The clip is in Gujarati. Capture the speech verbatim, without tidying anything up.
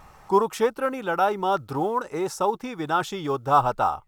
કુરુક્ષેત્રની લડાઈમાં દ્રોણ એ સૌથી વિનાશી યોદ્ધા હતા.